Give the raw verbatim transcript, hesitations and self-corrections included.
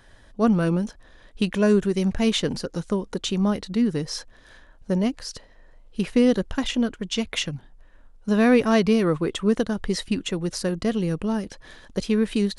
One moment he glowed with impatience at the thought that she might do this. The next he feared a passionate rejection, the very idea of which withered up his future with so deadly a blight that he refused